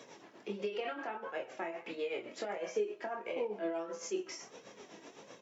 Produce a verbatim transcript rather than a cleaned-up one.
they cannot come at five P M so I said come at oh. around six